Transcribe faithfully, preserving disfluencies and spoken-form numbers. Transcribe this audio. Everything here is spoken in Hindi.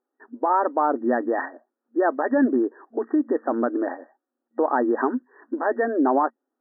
बार बार दिया गया है। यह भजन भी उसी के संबंध में है। तो आइए हम भजन नवासी